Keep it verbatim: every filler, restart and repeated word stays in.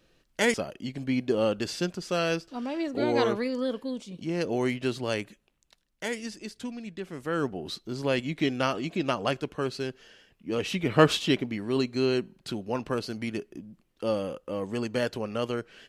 You can be uh, desensitized. Or maybe his girl or, got a really little coochie. Yeah, or you just like, it's, it's too many different variables. It's like you can not you can not like the person. You know, she can her shit can be really good to one person, be the, uh, uh really bad to another.